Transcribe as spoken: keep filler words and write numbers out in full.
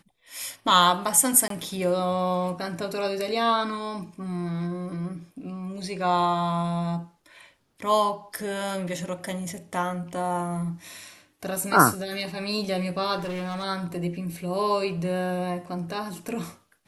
Ma abbastanza anch'io, cantautorato italiano, mm, musica rock, mi piace il rock anni settanta, trasmesso Ah, dalla mia famiglia, mio padre è un amante dei Pink Floyd e quant'altro.